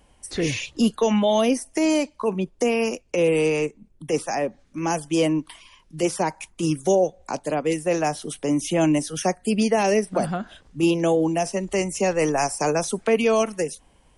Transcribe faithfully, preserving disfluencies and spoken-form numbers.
Sí. Y como este comité eh, desa- más bien desactivó a través de las suspensiones sus actividades, bueno, Ajá. vino una sentencia de la Sala Superior de